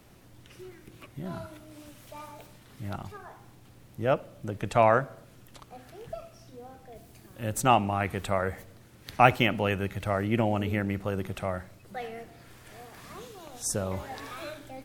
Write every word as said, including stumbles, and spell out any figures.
Yeah. Yeah. Yep, the guitar. I think that's your guitar. It's not my guitar. I can't play the guitar. You don't want to hear me play the guitar. So,